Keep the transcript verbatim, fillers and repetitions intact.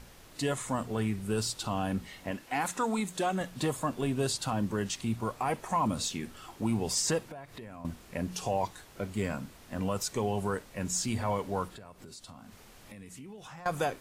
differently this time. And after we've done it differently this time, Bridgekeeper, I promise you, we will sit back down and talk again. And let's go over it and see how it worked out this time. And if you will have that